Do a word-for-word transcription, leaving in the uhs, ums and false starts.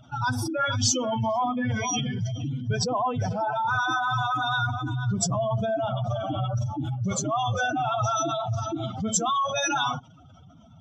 اصلا شماله به جای حرم کجا برم کجا برم کجا برم